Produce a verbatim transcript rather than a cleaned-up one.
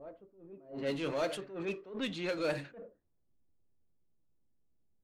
Hot eu tô ouvindo mais. Red Hot eu tô ouvindo todo dia agora.